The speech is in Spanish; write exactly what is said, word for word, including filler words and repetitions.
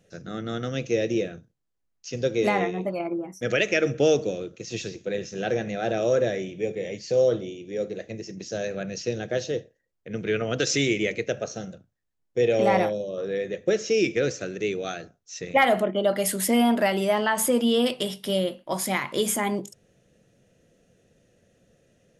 O sea, no, no, no me quedaría. Siento Claro, no te que quedarías. me podría quedar un poco, qué sé yo, si por ahí se larga a nevar ahora y veo que hay sol y veo que la gente se empieza a desvanecer en la calle, en un primer momento sí diría, ¿qué está pasando? Claro. Pero de- después sí, creo que saldría igual, sí. Claro, porque lo que sucede en realidad en la serie es que, o sea, esa